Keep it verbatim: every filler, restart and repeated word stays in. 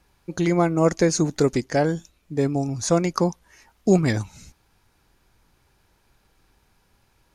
Un clima norte subtropical demonzónico húmedo.